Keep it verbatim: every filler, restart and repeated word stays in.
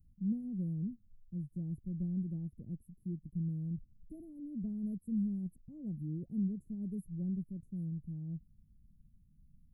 Now then, as Jasper bounded off to execute the command, get on your bonnets and hats, all of you, and we'll try this wonderful tram car.